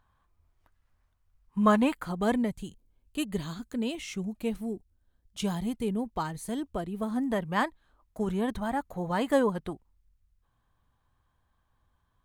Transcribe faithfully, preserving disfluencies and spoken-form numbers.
મને ખબર નથી કે ગ્રાહકને શું કહેવું જ્યારે તેનું પાર્સલ પરિવહન દરમિયાન કુરિયર દ્વારા ખોવાઈ ગયું હતું.